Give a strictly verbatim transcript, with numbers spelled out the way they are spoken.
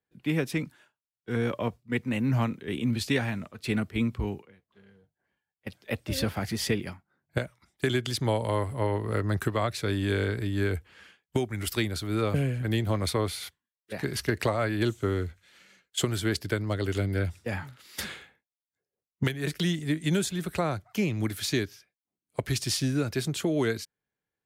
det her ting, øh, og med den anden hånd øh, investerer han og tjener penge på, at, øh, at, at det så faktisk sælger. Ja, det er lidt ligesom, at, at, at man køber aktier i, i, i våbenindustrien og så videre, ja, ja. med den ene hånd, og så skal, ja. skal klare at hjælpe sundhedsvæsenet i Danmark eller lidt eller andet, ja. ja. Men jeg skal lige, I er nødt til lige forklare genmodificeret og pesticider. Det er sådan to,